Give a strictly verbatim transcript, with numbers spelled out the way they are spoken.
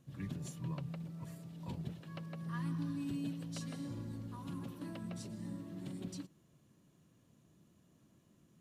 Greek slum of all. I believe the children are the future.